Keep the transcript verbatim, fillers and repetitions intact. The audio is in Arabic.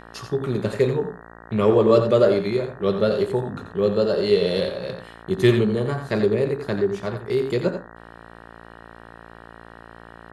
شكوك اللي داخلهم ان هو الواد بدأ يضيع، الواد بدأ يفك، الواد بدأ ي- يطير مننا، خلي بالك، خلي مش عارف ايه كده.